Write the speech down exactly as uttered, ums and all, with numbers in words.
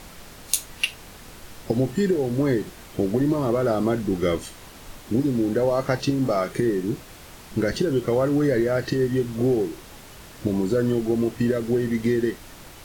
Omupiira omweru ogulimu amabala amaddugavu guli munda w'akatimba akeeru nga kirabika waliwo yali ateebye ggoolo mu muzannyo gw'omupiira gw'ebigere.